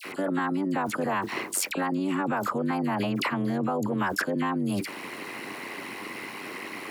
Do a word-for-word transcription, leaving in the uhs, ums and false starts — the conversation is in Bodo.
बोरमा मेन्दाफोरा सिख्लानि हाबाखौ नायनानै थांनो बावगोमाखो नामनि